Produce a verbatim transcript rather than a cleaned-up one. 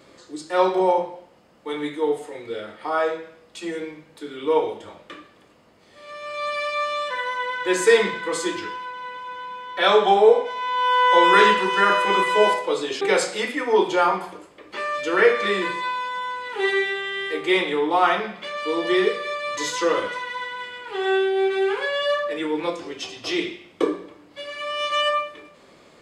with elbow when we go from the high tune to the low tone. The same procedure. Elbow already prepared for the fourth position. Because if you will jump directly, again your line will be destroyed. And you will not reach the G.